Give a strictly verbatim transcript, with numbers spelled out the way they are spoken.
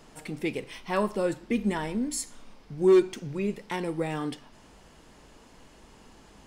configured? How have those big names worked with and around